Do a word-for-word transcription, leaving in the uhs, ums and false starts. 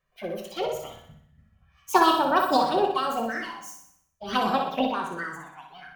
proved chemistry. So after roughly one hundred thousand miles, it has one hundred three thousand miles on it right now,